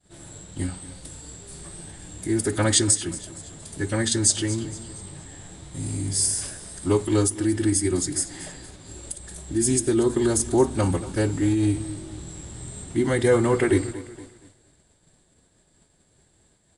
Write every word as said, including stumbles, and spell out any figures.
Yeah. Here's the connection string. The connection string is localhost three three zero six. This is the localhost port number that we we might have noted it.